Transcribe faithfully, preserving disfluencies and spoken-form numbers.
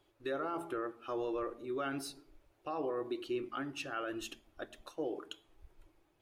Thereafter, however, Yuan's power became unchallenged at court.